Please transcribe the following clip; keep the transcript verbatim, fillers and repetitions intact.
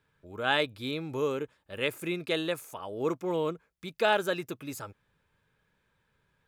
पुराय गेमभर रॅफ्रीन केल्ले फावोर पळोवन पिकार जाली तकली सामकी.